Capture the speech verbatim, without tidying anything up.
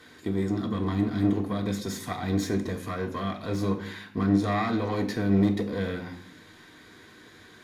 gewesen, aber mein Eindruck war, dass das vereinzelt der Fall war. Also man sah Leute mit äh,